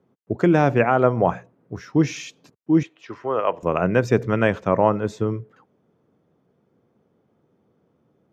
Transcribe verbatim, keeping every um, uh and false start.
وكلها في عالم واحد. وش وش وش تشوفون الأفضل؟ عن نفسي أتمنى يختارون اسم